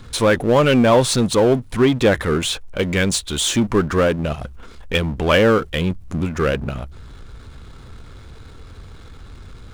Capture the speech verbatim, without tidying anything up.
It's like one of Nelson's old three-deckers against a super dreadnought, and Blair ain't the dreadnought.